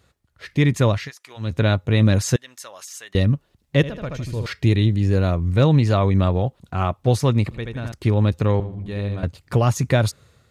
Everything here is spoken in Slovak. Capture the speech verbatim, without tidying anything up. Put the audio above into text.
štyri celé šesť kilometra, priemer sedem celé sedem. Etapa číslo štyri vyzerá veľmi zaujímavo a posledných pätnásť kilometrov bude mať klasikárske